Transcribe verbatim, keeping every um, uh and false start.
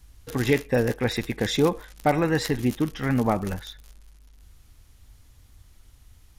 El projecte de classificació parla de servituds renovables.